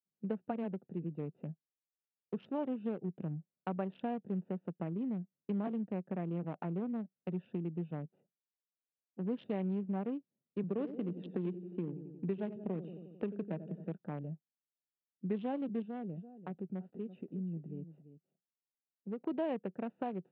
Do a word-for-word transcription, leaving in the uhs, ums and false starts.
Да в порядок приведете. Ушло рыжее утром, а большая принцесса Полина и маленькая королева Алена решили бежать. Вышли они из норы и бросились, что есть сил, бежать прочь, только пятки сверкали. Бежали, бежали, а тут навстречу им медведь. «Вы куда это, красавица?»